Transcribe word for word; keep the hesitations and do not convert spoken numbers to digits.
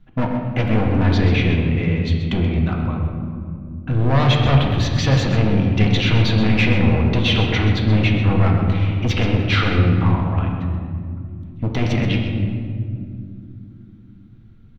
Not every organization is doing it that well. A large part of the success of any data transformation or digital transformation program is getting the training part right. In data education